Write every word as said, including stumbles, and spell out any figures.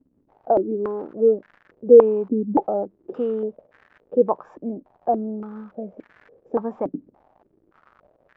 uh, we will, will they they book a K K box um uh, what is it server set.